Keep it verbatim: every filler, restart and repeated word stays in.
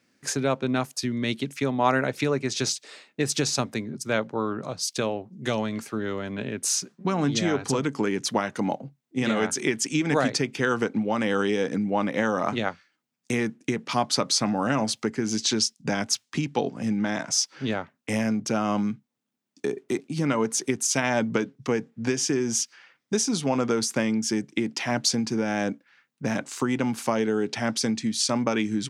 Mix it up enough to make it feel modern. I feel like it's just it's just something that we're uh, still going through, and it's well, and yeah, geopolitically, it's, it's whack-a-mole. You know, yeah. it's it's even if right. you take care of it in one area in one era, yeah, it it pops up somewhere else because it's just that's people in mass. Yeah, and um, it, it, you know, it's it's sad, but but this is this is one of those things. It it taps into that. that freedom fighter. It taps into somebody who's